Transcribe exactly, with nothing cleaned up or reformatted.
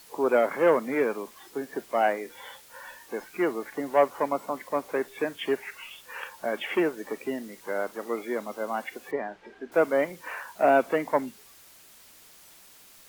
procura reunir os principais pesquisas que envolvem formação de conceitos científicos, uh, de física, química, biologia, matemática e ciências. E também uh, tem como